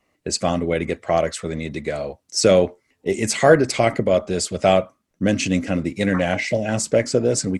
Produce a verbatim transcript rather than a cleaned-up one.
has found a way to get products where they need to go. So it's hard to talk about this without mentioning kind of the international aspects of this. And we